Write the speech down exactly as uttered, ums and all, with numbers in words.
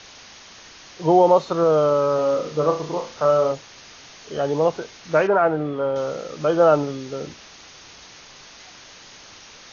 جوه مصر آه، جربت تروح آه، يعني مناطق بعيدا عن ال- بعيدا عن ال-